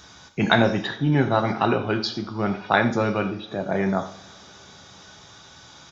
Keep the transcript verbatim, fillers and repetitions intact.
In einer Vitrine waren alle Holzfiguren fein säuberlich der Reihe nach.